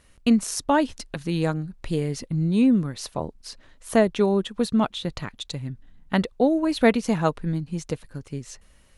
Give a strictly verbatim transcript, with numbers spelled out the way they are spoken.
In spite of the young peer's numerous faults, Sir George was much attached to him, and always ready to help him in his difficulties.